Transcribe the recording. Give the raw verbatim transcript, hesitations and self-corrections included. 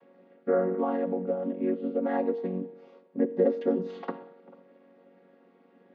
Very reliable gun. It uses a magazine. The distance